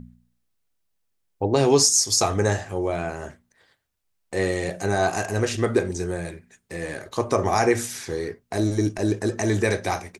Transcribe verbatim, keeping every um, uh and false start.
والله بص بص يا عمنا، هو آه، انا انا ماشي بمبدأ من زمان. آه، كتر معارف، آه، قلل قلل قلل قلل الدايره بتاعتك.